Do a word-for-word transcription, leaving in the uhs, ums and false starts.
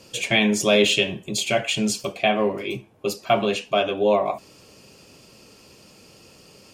translation, Instructions for Cavalry, was published by the War Office.